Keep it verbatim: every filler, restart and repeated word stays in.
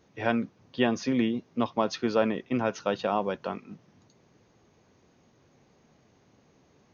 Herrn Giansily nochmals für seine inhaltsreiche Arbeit danken.